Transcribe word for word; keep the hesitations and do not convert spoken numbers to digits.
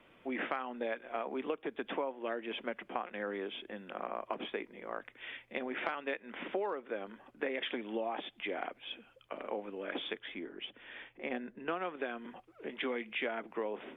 we found that uh, we looked at the twelve largest metropolitan areas in uh, upstate New York, and we found that in four of them, they actually lost jobs uh, over the last six years. And none of them enjoyed job growth